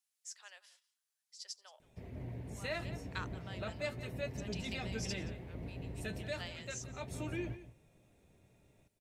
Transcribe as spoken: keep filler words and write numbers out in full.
it's kind of, it's just not Certes, at the moment. La perte est faite de divers degrés. Cette perte peut être absolue